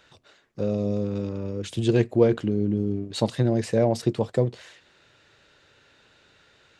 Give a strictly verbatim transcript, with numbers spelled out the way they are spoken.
Heu, je te dirais que ouais, que le le s'entraîner en extérieur, en street workout